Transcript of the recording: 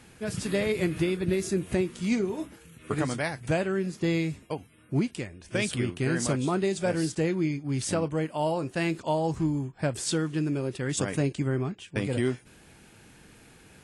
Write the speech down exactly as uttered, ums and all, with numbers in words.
Yes, today, and David Nason, thank you for coming back. Veterans Day oh. weekend. Thank you weekend. Very so much. Monday's Veterans yes. Day. We we celebrate and all and thank all who have served in the military. So right. thank you very much. We'll thank you.